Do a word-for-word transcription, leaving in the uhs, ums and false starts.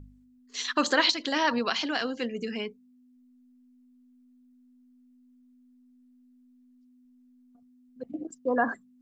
هو بصراحة شكلها بيبقى حلو قوي في الفيديوهات. دي مشكلة.